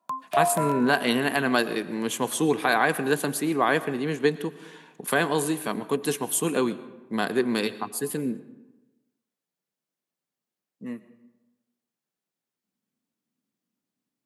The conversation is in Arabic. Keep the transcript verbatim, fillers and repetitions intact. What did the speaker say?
حاسس ان لا يعني انا انا ما- مش مفصول، ح- عارف ان ده تمثيل وعارف ان دي مش بنته، وفاهم قصدي، فما كنتش مفصول قوي. ما قدر- ما حسيت ان مم.